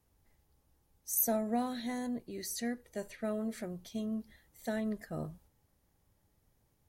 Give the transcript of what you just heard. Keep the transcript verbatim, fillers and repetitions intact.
Saurohan usurped the throne from King Theinco.